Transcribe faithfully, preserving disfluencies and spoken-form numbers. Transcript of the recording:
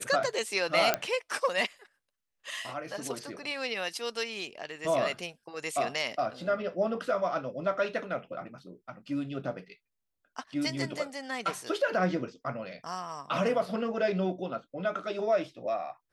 作ったですよね。はい。結構ね。あれすごいですよ。ソフトクリームにはちょうどいい、あれですよね。はい、天候ですよね。ああちなみに、大貫さんは、あの、お腹痛くなるところあります？あの、牛乳を食べて。あ、牛乳とか全然全然ないです。そしたら大丈夫です。あのね、あ, あれはそのぐらい濃厚なんです。お腹が弱い人は、